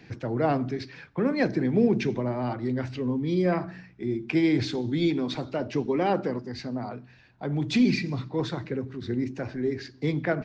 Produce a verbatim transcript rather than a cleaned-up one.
restaurantes. Colonia tiene mucho para dar, y en gastronomía, eh, quesos, vinos, hasta chocolate artesanal. Hay muchísimas cosas que a los cruceristas les encantan.